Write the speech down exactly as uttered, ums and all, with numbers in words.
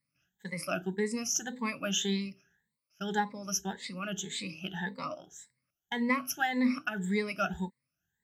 for this local business to the point where she filled up all the spots she wanted to. She hit her goals. And that's when I really got hooked.